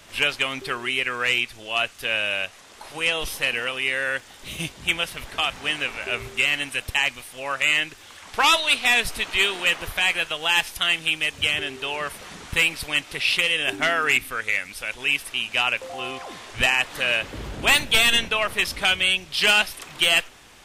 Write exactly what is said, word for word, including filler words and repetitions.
Just going to reiterate what uh, Quail said earlier. He must have caught wind of, of Ganon's attack beforehand. Probably has to do with the fact that the last time he met Ganondorf, things went to shit in a hurry for him. So at least he got a clue that uh, when Ganondorf is coming, just get